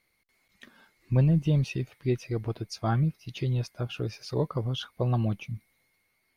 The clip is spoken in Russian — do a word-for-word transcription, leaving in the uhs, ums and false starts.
Мы надеемся и впредь работать с Вами в течение оставшегося срока Ваших полномочий.